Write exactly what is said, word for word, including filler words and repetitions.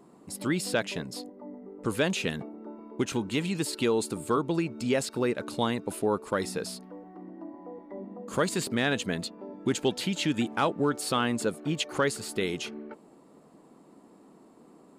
is three sections. Prevention, which will give you the skills to verbally de-escalate a client before a crisis. Crisis management, which will teach you the outward signs of each crisis stage.